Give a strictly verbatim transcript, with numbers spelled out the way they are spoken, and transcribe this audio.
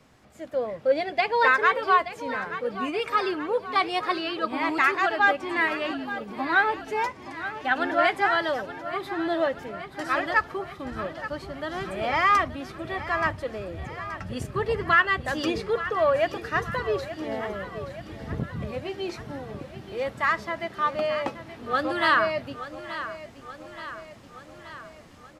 তো ওই জন্য দেখা পাচ্ছি না ও দিদি খালি মুখটা নিয়ে খালি এই রকম উঁচু করে পাচ্ছি না এই ঘোমা হচ্ছে কেমন হয়েছে বলো খুব সুন্দর হয়েছে কালারটা খুব সুন্দর খুব সুন্দর হয়েছে হ্যাঁ বিস্কুটের কালার চলে এসেছে বিস্কুটই বানাচ্ছি বিস্কুট তো এ তো খাস্তা বিস্কুট হেভি বিস্কুট এ চার সাথে খাবে বন্ধুরা বন্ধুরা বন্ধুরা